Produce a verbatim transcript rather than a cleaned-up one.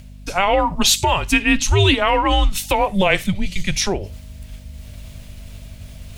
our response. It's really our own thought life that we can control.